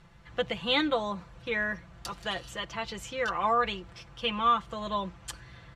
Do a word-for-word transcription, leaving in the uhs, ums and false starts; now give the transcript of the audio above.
But the handle here of that attaches here already came off. The little